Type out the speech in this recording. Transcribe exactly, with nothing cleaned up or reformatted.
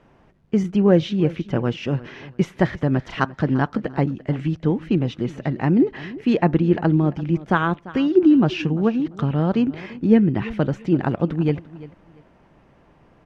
ازدواجية في التوجه. استخدمت حق النقد أي الفيتو في مجلس الأمن في أبريل الماضي لتعطيل مشروع قرار يمنح فلسطين العضوية